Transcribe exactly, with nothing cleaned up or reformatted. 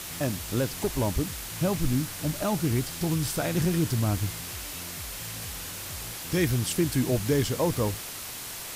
En L E D-koplampen helpen u om elke rit tot een veilige rit te maken. Tevens vindt u op deze auto